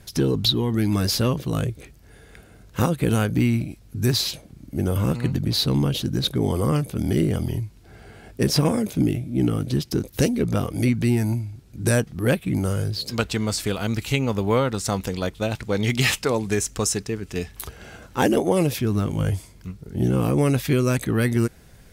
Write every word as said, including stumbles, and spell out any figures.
still absorbing myself, like, how could I be this, you know, how mm-hmm. could there be so much of this going on for me? I mean, it's hard for me, you know, just to think about me being that recognized. But you must feel I'm the king of the world or something like that when you get all this positivity. I don't want to feel that way. Mm. You know, I want to feel like a regular